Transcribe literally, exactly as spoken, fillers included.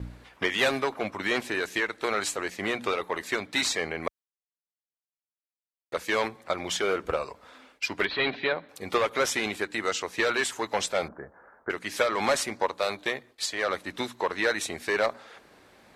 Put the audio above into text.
mediando con prudencia y acierto en el establecimiento de la colección Thyssen en relación al Museo del Prado. Su presencia en toda clase de iniciativas sociales fue constante, pero quizá lo más importante sea la actitud cordial y sincera